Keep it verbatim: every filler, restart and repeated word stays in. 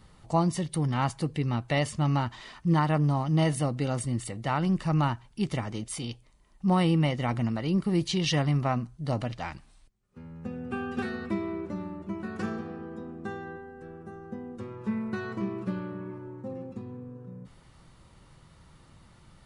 koncertu, nastupima, pesmama, naravno nezaobilaznim sevdalinkama i tradiciji. Moje ime je Dragana Marinković i želim vam dobar dan.